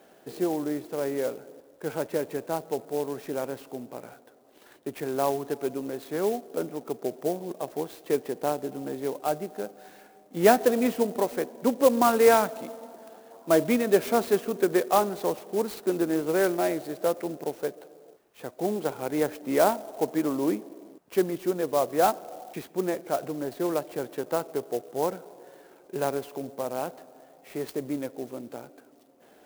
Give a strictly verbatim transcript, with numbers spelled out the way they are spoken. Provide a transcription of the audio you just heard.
Dumnezeul lui Israel, că și-a cercetat poporul și l-a răscumpărat. Deci îl laude pe Dumnezeu pentru că poporul a fost cercetat de Dumnezeu. Adică i-a trimis un profet. După Maleachi, mai bine de șase sute de ani s-au scurs când în Israel n-a existat un profet. Și acum Zaharia știa, copilul lui, ce misiune va avea și spune că Dumnezeu l-a cercetat pe popor, l-a răscumpărat și este binecuvântat.